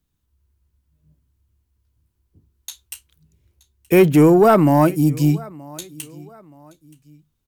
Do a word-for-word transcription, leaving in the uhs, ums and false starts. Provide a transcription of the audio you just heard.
Ejò wà mọ́ igi